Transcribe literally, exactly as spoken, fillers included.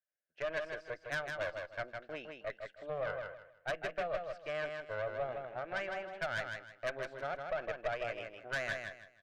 Genesis account list complete. Explorer. I developed scans for alone on my own time and was not funded by any grant.